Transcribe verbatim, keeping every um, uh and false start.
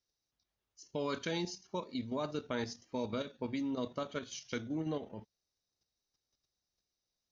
Społeczeństwo i władze państwowe powinny otaczać szczególną opieką